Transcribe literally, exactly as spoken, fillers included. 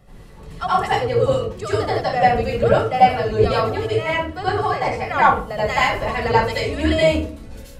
Ông Phạm Nhật Vượng, chủ tịch tập đoàn Vingroup đang là người giàu nhất Việt Nam với khối tài sản ròng là tám phẩy hai mươi lăm tỷ u ét đê.